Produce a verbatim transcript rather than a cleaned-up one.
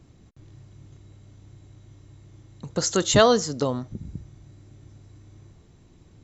постучалась в дом